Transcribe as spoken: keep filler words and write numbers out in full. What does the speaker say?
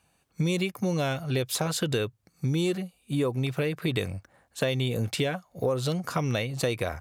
मिरिक मुङा लेप्चा सोदोब मिर-य'कनिफ्राय फैदों जायनि ओंथिया अरजों खामनाय जायगा।